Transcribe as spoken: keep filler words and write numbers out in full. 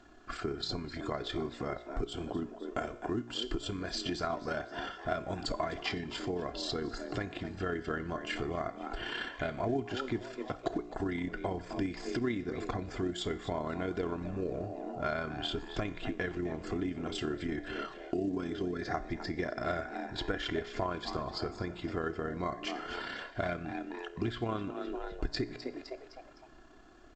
for some of you guys who have uh, put some group uh, groups, put some messages out there um, onto iTunes for us. So thank you very, very much for that. Um, I will just give a quick read of the three that have come through so far. I know there are more, um, so thank you everyone for leaving us a review. Always, always happy to get, uh, especially a five star. So thank you very, very much. Um, this one particularly.